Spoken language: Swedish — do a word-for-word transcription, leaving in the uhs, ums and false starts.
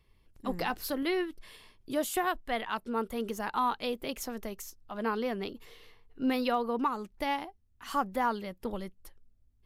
Mm. Och absolut, jag köper att man tänker så här, ja, ah, ett ex av ett ex av en anledning. Men jag och Malte hade aldrig ett dåligt